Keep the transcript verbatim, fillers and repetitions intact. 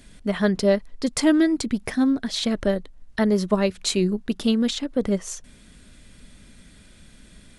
The hunter determined to become a shepherd, and his wife too became a shepherdess.